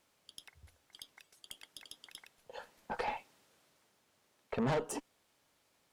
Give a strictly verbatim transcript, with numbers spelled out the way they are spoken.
Okay. Come out.